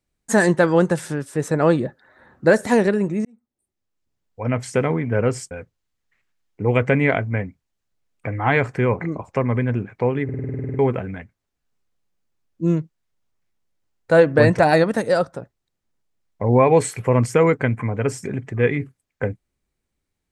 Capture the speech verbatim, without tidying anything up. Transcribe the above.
مثلا انت وانت في في ثانويه درست حاجه غير الانجليزي؟ وانا في الثانوي درست لغة تانية الماني. كان معايا اختيار امم اختار ما بين الايطالي والالماني. امم طيب وانت؟ انت عجبتك ايه اكتر؟ هو بص، الفرنساوي كان في مدرسة الابتدائي، كان